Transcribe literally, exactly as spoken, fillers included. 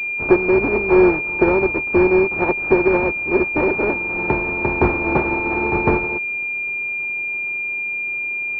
The minion moves, girl in a bikini, hot cigarettes, newspaper.